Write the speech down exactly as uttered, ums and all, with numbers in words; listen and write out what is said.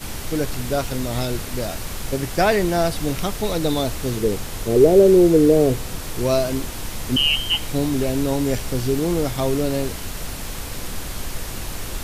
كلها تتداخل مع هالبيئة، فبالتالي الناس من حقهم عندما يختزلوا، ولا نلوم الناس وهم لأنهم يختزلون ويحاولون